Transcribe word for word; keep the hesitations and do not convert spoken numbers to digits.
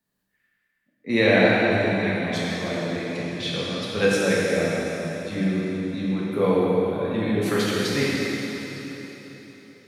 Yeah, I think I can also provide a link in the show notes, but it's like, um, you you would go, uh, you you first you're asleep